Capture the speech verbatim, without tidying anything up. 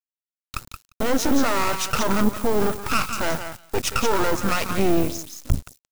There is a large common pool of patter which callers might use.